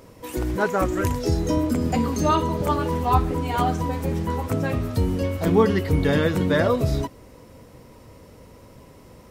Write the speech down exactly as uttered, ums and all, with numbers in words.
That's our bricks. It goes off at one o'clock and the Alice figures comes out. And where do they come down? Out of the bells?